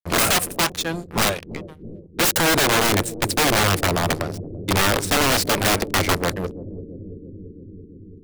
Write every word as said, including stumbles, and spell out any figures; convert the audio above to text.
self-function. Right. It's kind of really, it's, it's been going on for a lot of us. You know, some of us don't have the pressure of working with